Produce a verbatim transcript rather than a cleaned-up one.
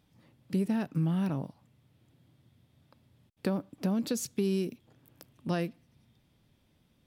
Be that model. Don't don't just be like